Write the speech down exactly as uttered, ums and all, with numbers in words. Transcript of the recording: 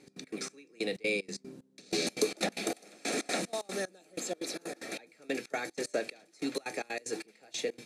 completely in a daze. Oh man, that hurts every time. I come into practice, I've got two black eyes, a concussion,